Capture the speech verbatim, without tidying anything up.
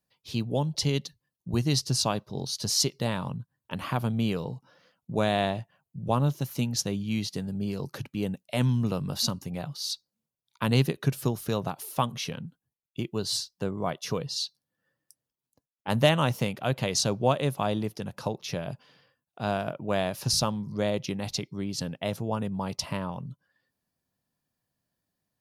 he wanted, with his disciples, to sit down and have a meal where one of the things they used in the meal could be an emblem of something else. And if it could fulfill that function, it was the right choice. And then I think, okay, so what if I lived in a culture uh, where for some rare genetic reason, everyone in my town